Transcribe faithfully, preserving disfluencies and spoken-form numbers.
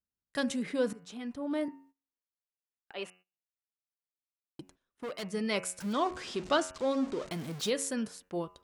Can't you hear the gentleman? I for at the next knock he passed on to an adjacent spot.